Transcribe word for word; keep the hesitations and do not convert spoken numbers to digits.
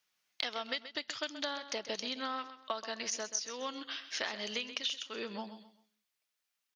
Er war Mitbegründer der Berliner Organisation für eine linke Strömung.